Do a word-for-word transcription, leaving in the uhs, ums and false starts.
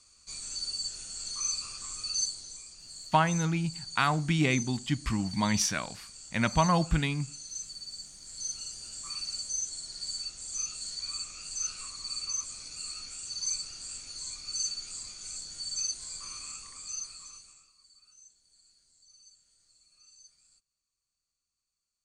Finally, I'll be able to prove myself, and upon opening,